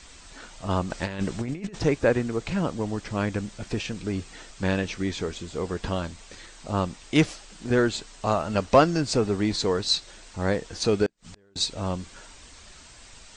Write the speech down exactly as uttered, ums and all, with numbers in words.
Um, and we need to take that into account when we're trying to efficiently manage resources over time. Um, if there's uh, an abundance of the resource, all right, so that there's um,